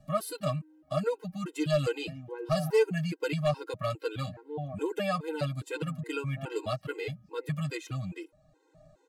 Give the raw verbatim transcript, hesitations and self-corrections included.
ప్రస్తుతం అనూపుపూర్ జిల్లాలోని హస్దేవ్ నది పరివాహక ప్రాంతంలో నూట యాభై నాలుగు చదరపు కిలోమీటర్లు మాత్రమే మధ్యప్రదేశ్ లో ఉంది.